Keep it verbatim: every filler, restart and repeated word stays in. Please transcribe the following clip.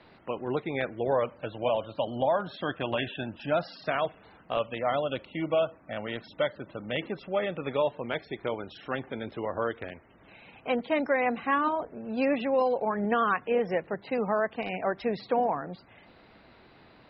but we're looking at Laura as well. Just a large circulation just south of the island of Cuba, and we expect it to make its way into the Gulf of Mexico and strengthen into a hurricane. And Ken Graham, how usual or not is it for two hurricane or two storms